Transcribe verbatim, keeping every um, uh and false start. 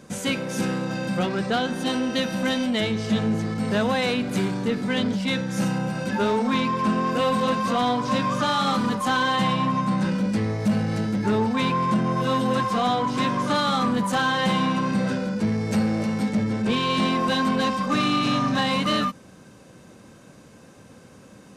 Six from a dozen different nations, there were eighty different ships. The weak, the woods, all ships on the Tyne. The weak, the woods, all ships on the Tyne. Even the Queen made a